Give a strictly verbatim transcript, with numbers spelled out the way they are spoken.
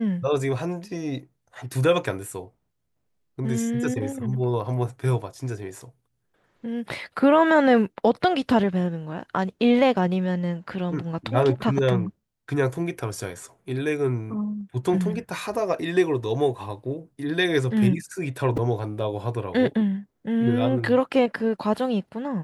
응. 나도 지금 한지 한 두 달밖에 안 됐어. 근데 진짜 재밌어. 음, 한번 한번 배워봐. 진짜 재밌어. 음, 그러면은 어떤 기타를 배우는 거야? 아니, 일렉 아니면은 그런 음, 뭔가 나는 통기타 같은 그냥 거? 그냥 통기타로 시작했어. 일렉은 어, 보통 응, 통기타 하다가 일렉으로 넘어가고 일렉에서 응, 베이스 기타로 넘어간다고 응, 하더라고. 응. 근데 음, 나는 그렇게 그 과정이 있구나.